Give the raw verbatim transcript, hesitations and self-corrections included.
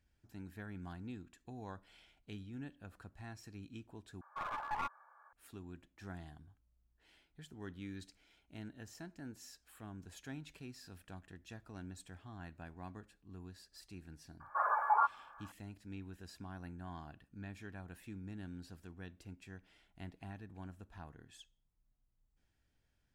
something very minute, or a unit of capacity equal to fluid dram. Here's the word used in a sentence from The Strange Case of Doctor Jekyll and Mister Hyde by Robert Louis Stevenson. He thanked me with a smiling nod, measured out a few minims of the red tincture, and added one of the powders.